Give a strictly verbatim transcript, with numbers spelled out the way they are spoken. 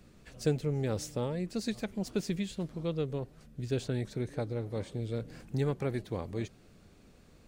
centrum miasta i dosyć taką specyficzną pogodę, bo widać na niektórych kadrach właśnie, że nie ma prawie tła. Bo